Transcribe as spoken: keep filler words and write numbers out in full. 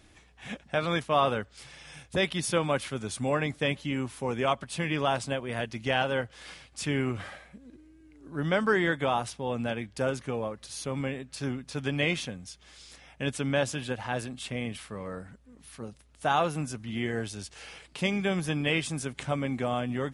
Heavenly Father, thank you so much for this morning. Thank you for the opportunity last night we had to gather to remember your gospel and that it does go out to so many to, to the nations. And it's a message that hasn't changed for for thousands of years. As kingdoms and nations have come and gone, your